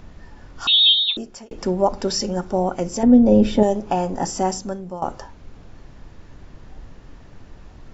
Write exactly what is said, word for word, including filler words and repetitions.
How long did it take to walk to Singapore Examination and Assessment Board?